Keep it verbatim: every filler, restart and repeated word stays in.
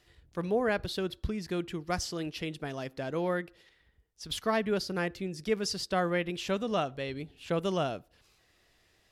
For more episodes, please go to wrestling change my life dot org. Subscribe to us on iTunes. Give us a star rating. Show the love, baby. Show the love.